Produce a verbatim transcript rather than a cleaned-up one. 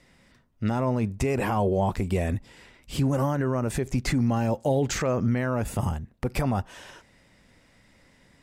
Not only did Hal walk again, he went on to run a fifty-two mile ultra marathon. But come on.